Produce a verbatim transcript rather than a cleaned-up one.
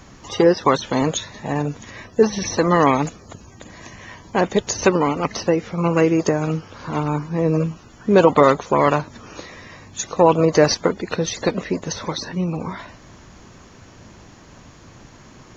Cheers, forest friends, and this is Cimarron. I picked a Cimarron up today from a lady down uh, in Middleburg, Florida. She called me desperate because she couldn't feed this horse anymore.